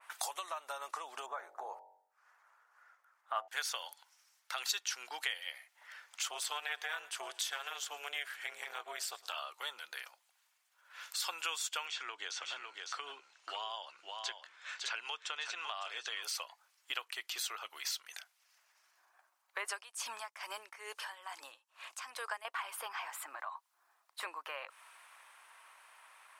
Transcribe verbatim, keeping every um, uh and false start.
거덜난다는 그런 우려가 있고. 앞에서 당시 중국에 조선에 대한 좋지 않은 소문이 횡행하고 있었다고 했는데요. 선조수정실록에서는 그 와언, 와언, 즉 잘못 전해진 말에 대해서 이렇게 기술하고 있습니다. 외적이 침략하는 그 변란이 창졸간에 발생하였으므로 중국에